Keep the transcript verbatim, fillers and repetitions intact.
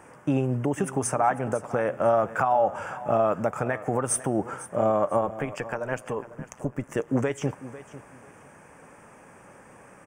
i industrijsku saradnju, dakle, kao dakle, neku vrstu priče kada nešto kupite u većim